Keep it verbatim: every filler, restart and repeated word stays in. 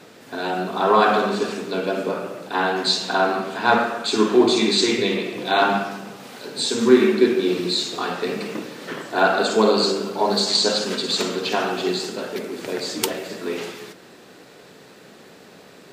Um, I arrived on the fifth of November, and um, I have to report to you this evening um, some really good news, I think, uh, as well as an honest assessment of some of the challenges that I think we face collectively.